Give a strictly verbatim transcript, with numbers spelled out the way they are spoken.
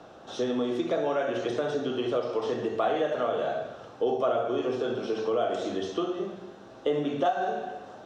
Se modifican horarios que están sendo utilizados por xente para ir a traballar ou para acudir aos centros escolares e de estudio, en mitad